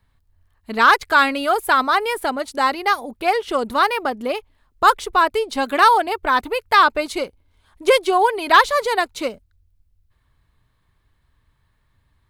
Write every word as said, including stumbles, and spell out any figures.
રાજકારણીઓ સામાન્ય સમજદારીના ઉકેલ શોધવાને બદલે પક્ષપાતી ઝઘડાઓને પ્રાથમિકતા આપે છે, જે જોવું નિરાશાજનક છે.